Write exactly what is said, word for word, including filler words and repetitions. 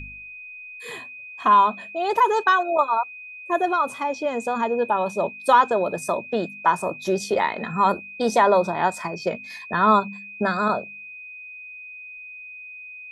好，因为他在帮我，他在帮我拆线的时候，他就是把我手抓着我的手臂，把手举起来，然后腋下露出来要拆线，然后然后